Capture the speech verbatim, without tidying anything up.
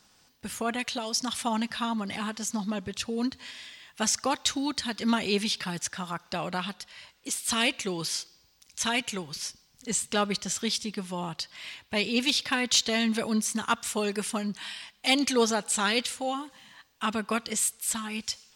bevor der Klaus nach vorne kam, und er hat es nochmal betont, was Gott tut, hat immer Ewigkeitscharakter oder hat, ist zeitlos. Zeitlos ist, glaube ich, das richtige Wort. Bei Ewigkeit stellen wir uns eine Abfolge von endloser Zeit vor, aber Gott ist zeitlos.